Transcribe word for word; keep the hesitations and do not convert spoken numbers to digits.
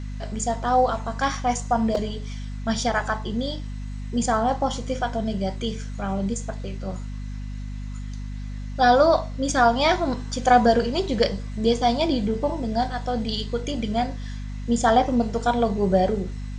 bisa tahu apakah respon dari masyarakat ini misalnya positif atau negatif, kurang lebih seperti itu. Lalu misalnya citra baru ini juga biasanya didukung dengan atau diikuti dengan misalnya pembentukan logo baru.